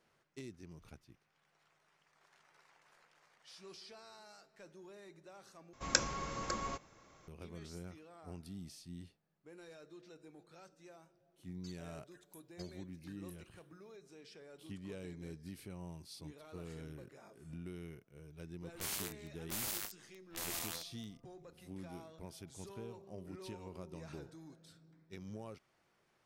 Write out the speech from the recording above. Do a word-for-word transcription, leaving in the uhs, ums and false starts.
et démocratique. Le revolver, on dit ici qu'il y a, on voulu dire qu'il y a une différence entre le, la démocratie et le judaïsme, et que si vous pensez le contraire, on vous tirera dans le dos. Et moi,